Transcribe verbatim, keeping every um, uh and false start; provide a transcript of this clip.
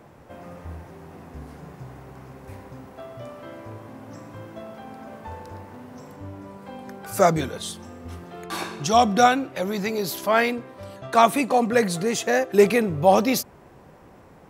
Fabulous. Job done, everything is fine. काफी complex dish है लेकिन बहुत ही